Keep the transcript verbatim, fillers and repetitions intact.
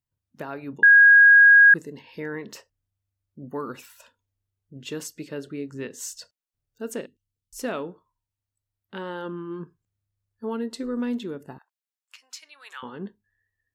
valuable with inherent worth just because we exist. That's it. So, um, I wanted to remind you of that. Continuing on,